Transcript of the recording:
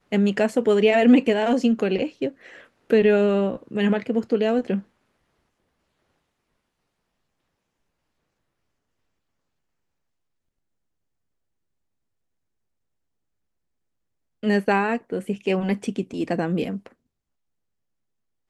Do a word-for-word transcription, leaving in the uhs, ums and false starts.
En mi caso podría haberme quedado sin colegio, pero menos mal que postulé a otro. Exacto, si es que una chiquitita también.